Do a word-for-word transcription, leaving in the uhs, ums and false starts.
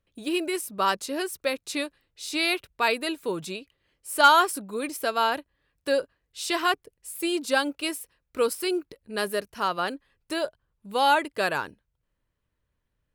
یِہنٛدِس بادشاہس پٮ۪ٹھ چھِ شیٹھ پیدل فوجی، ساس گُڑۍ سوار تہٕ شےٚ ہتھ سۍ جنگ کِس پروسنکٹ نظر تھاوان تہٕ وارڑ کران۔